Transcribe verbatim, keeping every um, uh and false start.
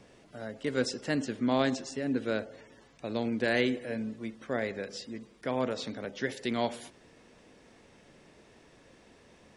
Uh, give us attentive minds. It's the end of a, a long day, and we pray that you guard us from kind of drifting off